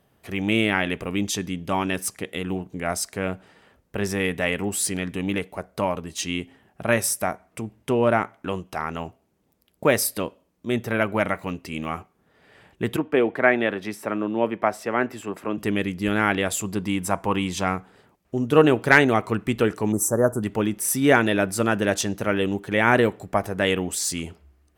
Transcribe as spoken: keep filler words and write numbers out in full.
Crimea e le province di Donetsk e Lugansk, prese dai russi nel duemilaquattordici, resta tuttora lontano. Questo mentre la guerra continua. Le truppe ucraine registrano nuovi passi avanti sul fronte meridionale a sud di Zaporizhzhia. Un drone ucraino ha colpito il commissariato di polizia nella zona della centrale nucleare occupata dai russi.